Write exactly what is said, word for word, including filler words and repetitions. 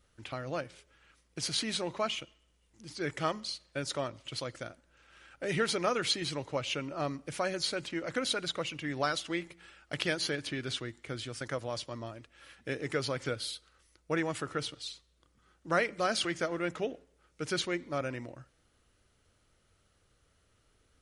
entire life. It's a seasonal question. It comes and it's gone, just like that. Here's another seasonal question. Um, if I had said to you, I could have said this question to you last week. I can't say it to you this week because you'll think I've lost my mind. It, it goes like this. What do you want for Christmas? Right? Last week that would have been cool. But this week, not anymore.